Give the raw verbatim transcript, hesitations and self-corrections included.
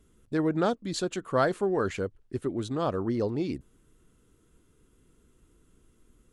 There would not be such a cry for worship if it was not a real need.